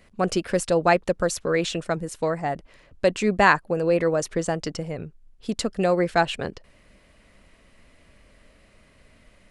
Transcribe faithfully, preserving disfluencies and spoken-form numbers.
Monte Cristo wiped the perspiration from his forehead, but drew back when the waiter was presented to him. He took no refreshment.